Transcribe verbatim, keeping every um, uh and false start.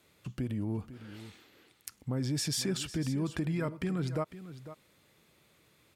superior. Mas esse ser superior teria apenas dado